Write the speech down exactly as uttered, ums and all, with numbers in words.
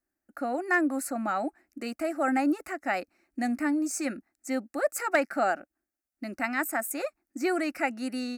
खौ नांगौ समाव दैथायहरनायनि थाखाय नोंथांनिसिम जोबोद साबायखर। नोंथाङा सासे जिउ रैखागिरि।